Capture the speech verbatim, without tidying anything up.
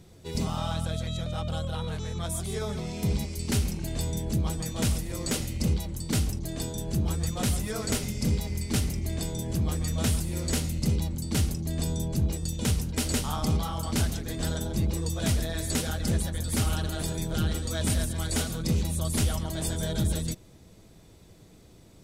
Mas a gente anda pra trás, mas mesmo assim eu ri. Mas mesmo assim eu ri. Mas mesmo assim eu ri. Mas mesmo assim eu ri. Alma, alma cativada comigo no progresso. Diário recebendo salário, nós livrar do excesso. Mas ando lixo social, uma perseverança de